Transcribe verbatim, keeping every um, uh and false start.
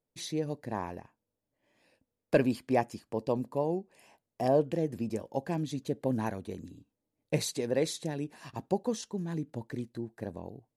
najvyššieho kráľa. Prvých piatich potomkov Eldred videl okamžite po narodení. Ešte vrešťali a pokožku mali pokrytú krvou.